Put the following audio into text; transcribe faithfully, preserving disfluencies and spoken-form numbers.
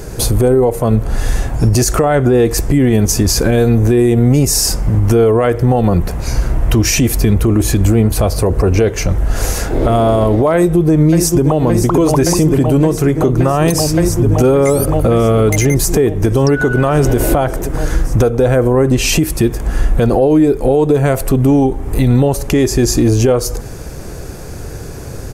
Very often describe their experiences and they miss the right moment to shift into lucid dreams, astral projection. Uh, why do they miss the moment? Because they simply do not recognize the uh, dream state. They don't recognize the fact that they have already shifted, and all, all they have to do in most cases is just